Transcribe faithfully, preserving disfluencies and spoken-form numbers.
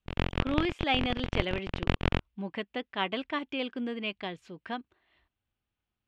Cruise ലൈനറിൽ ചെലവഴിച്ചു. മുഖത്ത് കടൽ കാറ്റേൽക്കുന്നതിനേക്കാൾ സുഖം.